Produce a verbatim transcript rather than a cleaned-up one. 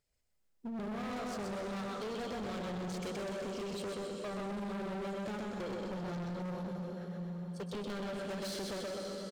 まあ、その映画でもあるんですけど、劇場版のやったんで、あの赤外のフラッシュが